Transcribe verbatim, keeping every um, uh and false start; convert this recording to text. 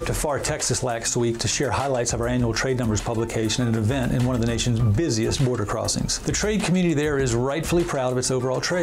To F A R Texas last week to share highlights of our annual trade numbers publication at an event in one of the nation's busiest border crossings. The trade community there is rightfully proud of its overall trade.